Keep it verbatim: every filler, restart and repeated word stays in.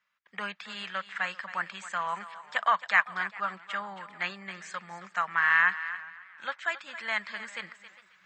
โดยที่รถไฟขบวนที่สองจะออกจากเมืองกวางโจวในหนึ่งชั่วโมงต่อมารถไฟที่แล่นถึงเส้น